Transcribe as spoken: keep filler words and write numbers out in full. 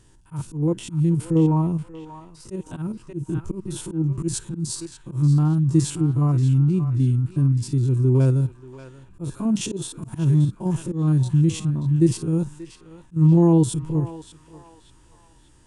After watching him for a while, stepped out with the purposeful briskness of a man disregarding indeed the inclemencies of the weather, but conscious of having an authorized mission on this earth and the moral support